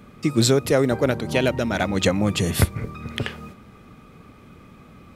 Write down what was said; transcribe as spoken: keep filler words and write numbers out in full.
siku zote au inakuwa natokea labda mara moja moja hivi?